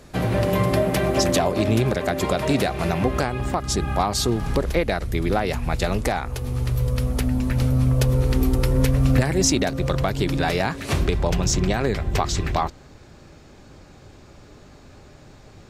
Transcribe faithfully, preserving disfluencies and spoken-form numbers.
Sejauh ini mereka juga tidak menemukan vaksin palsu beredar di wilayah Majalengka. Dari sidak di berbagai wilayah, B P O M mensinyalir vaksin palsu